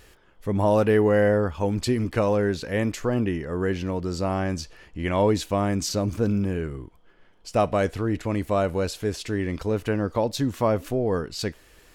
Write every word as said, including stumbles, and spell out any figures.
From holiday wear, home team colors, and trendy original designs, you can always find something new. Stop by three twenty-five West fifth Street in Clifton or call two five four, six